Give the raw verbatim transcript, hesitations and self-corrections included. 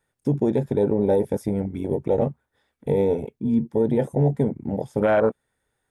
Tú podrías crear un live así en vivo, claro, eh, y podrías como que mostrar